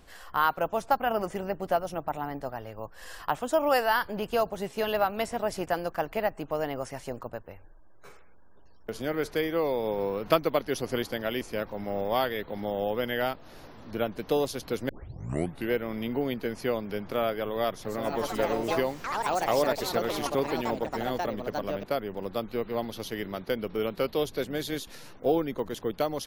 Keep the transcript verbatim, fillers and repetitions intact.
A proposta para reducir deputados no Parlamento galego. Alfonso Rueda di que a oposición leva meses rexeitando calquera tipo de negociación co P P. O señor Besteiro, tanto o Partido Socialista en Galicia como o A G E como o B N G durante todos estes meses non tiveron ninguna intención de entrar a dialogar sobre unha posible reducción. Agora que se registrou teñen unha oportunidade no trámite parlamentario, por lo tanto é o que vamos a seguir mantendo, pero durante todos estes meses o único que escoitamos